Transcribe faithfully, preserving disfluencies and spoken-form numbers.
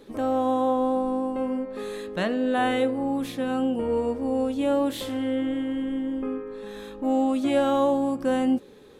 动，本来无生无有时，无有根，